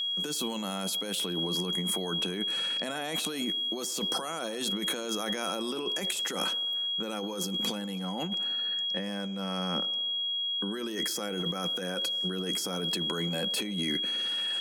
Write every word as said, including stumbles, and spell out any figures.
This is one I especially was looking forward to, and I actually was surprised because I got a little extra that I wasn't planning on, and uh, really excited about that, really excited to bring that to you.